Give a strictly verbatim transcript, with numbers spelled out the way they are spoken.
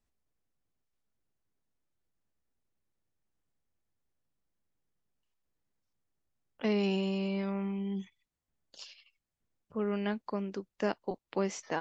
Em, por una conducta opuesta.